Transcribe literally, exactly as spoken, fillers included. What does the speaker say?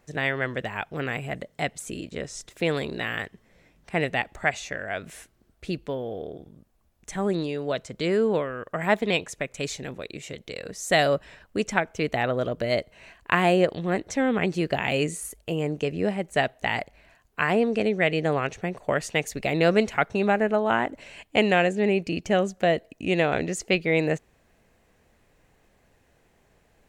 And I remember that when I had E B C, just feeling that kind of that pressure of people telling you what to do or, or having an expectation of what you should do. So we talked through that a little bit. I want to remind you guys and give you a heads up that I am getting ready to launch my course next week. I know I've been talking about it a lot and not as many details, but you know, I'm just figuring this